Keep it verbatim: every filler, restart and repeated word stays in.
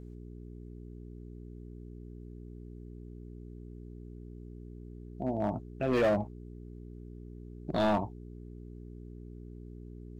Ờ, sao vậy rồi? Ờ,